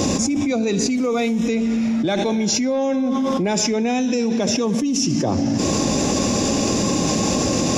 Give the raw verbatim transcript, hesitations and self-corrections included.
A principios del siglo veinte, la Comisión Nacional de Educación Física